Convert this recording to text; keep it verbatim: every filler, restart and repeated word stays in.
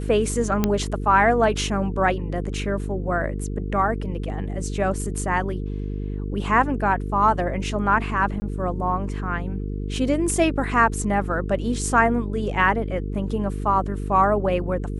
faces on which the firelight shone brightened at the cheerful words, but darkened again as Jo said sadly, "We haven't got father and shall not have him for a long time." She didn't say perhaps never, but each silently added it, thinking of father far away where the